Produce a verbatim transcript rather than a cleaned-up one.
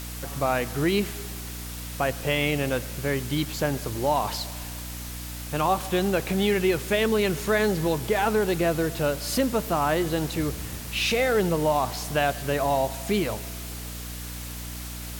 by grief, by pain, and a very deep sense of loss. And often the community of family and friends will gather together to sympathize and to share in the loss that they all feel.